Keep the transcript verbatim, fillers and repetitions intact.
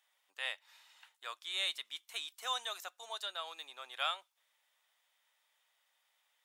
근데 여기에 이제 밑에 이태원역에서 뿜어져 나오는 인원이랑